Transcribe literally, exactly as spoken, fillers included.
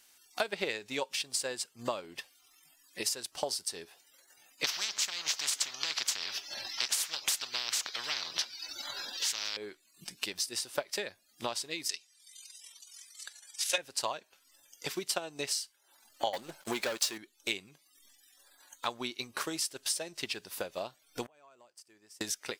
Over here, the option says mode. It says positive. If we change this to negative, it swaps the mask around. So it gives this effect here. Nice and easy. Feather type. If we turn this on, we go to in, and we increase the percentage of the feather. The way I like to do this is click